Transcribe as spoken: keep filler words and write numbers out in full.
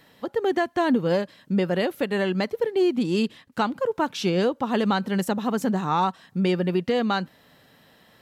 ගෞතම දත්ත අනුව මෙවර ෆෙඩරල් මැතිවරණයේදී කම්කරු පක්ෂය පහළ මන්ත්‍රණ සභාව සඳහා මේ වන විට